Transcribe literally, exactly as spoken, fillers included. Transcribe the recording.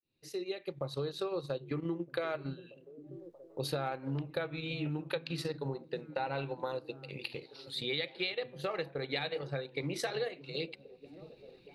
ese día que pasó eso, o sea, yo nunca, o sea, nunca vi, nunca quise como intentar algo más de que dije, pues, si ella quiere, pues sobres, pero ya, de, o sea, de que a mí salga, de que,